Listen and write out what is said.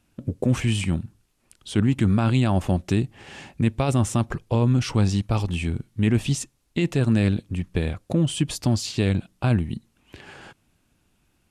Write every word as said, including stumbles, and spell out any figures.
ou confusion. Celui que Marie a enfanté n'est pas un simple homme choisi par Dieu, mais le Fils éternel du Père, consubstantiel à lui.